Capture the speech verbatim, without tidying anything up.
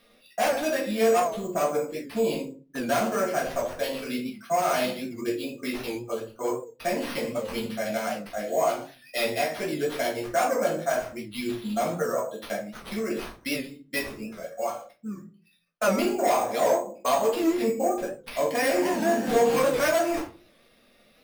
After the year of two thousand fifteen, the number has substantially declined due to the increasing political tension between China and Taiwan, and actually the Chinese government has reduced the number of the Chinese tourists visiting Taiwan. Hmm. Uh, meanwhile, bubble tea is important, okay? So for the Taiwanese